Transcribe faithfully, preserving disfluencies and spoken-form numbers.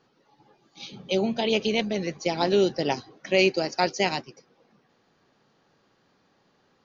Egunkariek independentzia galdu dutela, kreditua ez galtzeagatik.